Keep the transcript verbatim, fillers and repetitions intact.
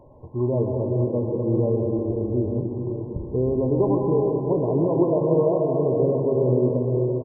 Plural, también está plural de eh, lo digo porque, bueno, hay una buena nueva, no me queda fuera de